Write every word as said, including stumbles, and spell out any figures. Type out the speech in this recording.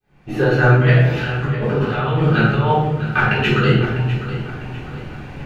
Bisa sampai sepuluh tahun atau ada juga yang